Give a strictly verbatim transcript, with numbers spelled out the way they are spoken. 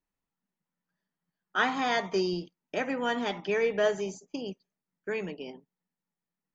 I had the everyone had Gary Buzzy's teeth dream again.